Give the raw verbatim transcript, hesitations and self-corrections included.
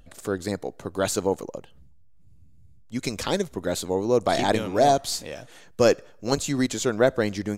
For example, progressive overload. You can kind of progressive overload by Keep adding reps, yeah. but once you reach a certain rep range, you're doing